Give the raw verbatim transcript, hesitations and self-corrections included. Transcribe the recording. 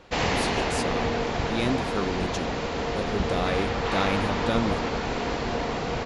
She saw the end of her religion. Let her die, die and have done with it.